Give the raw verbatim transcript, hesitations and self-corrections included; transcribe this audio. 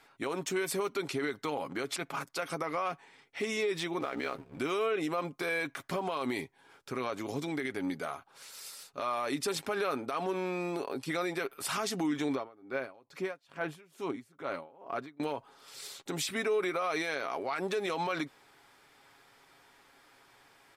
연초에 세웠던 계획도 며칠 바짝 하다가 해이해지고 나면 늘 이맘때 급한 마음이 들어가지고 허둥대게 됩니다. 아, 이천십팔 년 남은 기간은 이제 사십오 일 정도 남았는데 어떻게 해야 잘 쓸 수 있을까요? 아직 뭐 좀 십일월이라 예, 완전히 연말 느...